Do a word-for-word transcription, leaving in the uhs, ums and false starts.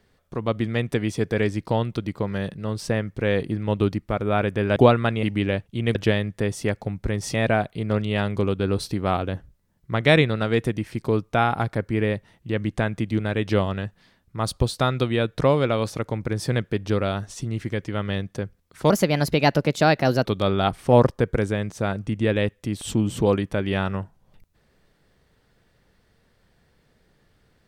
Probabilmente vi siete resi conto di come non sempre il modo di parlare della qual maniera gente sia comprensiera in ogni angolo dello stivale. Magari non avete difficoltà a capire gli abitanti di una regione, ma spostandovi altrove la vostra comprensione peggiora significativamente. Forse vi hanno spiegato che ciò è causato dalla forte presenza di dialetti sul suolo italiano.